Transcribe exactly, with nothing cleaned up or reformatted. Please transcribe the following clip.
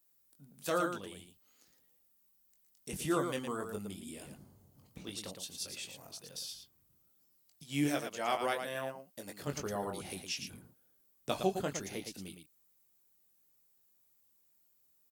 thirdly, if you're a member of the media, please don't sensationalize this. You have a job right now, and the country already hates you. The whole country hates the media.